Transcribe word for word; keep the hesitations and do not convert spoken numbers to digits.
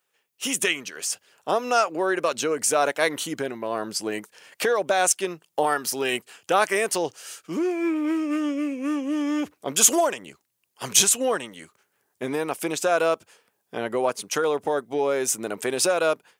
He's dangerous. I'm not worried about Joe Exotic. I can keep him at arm's length. Carol Baskin, arm's length. Doc Antle, ooh, I'm just warning you. I'm just warning you. And then I finish that up, and I go watch some Trailer Park Boys, and then I finish that up,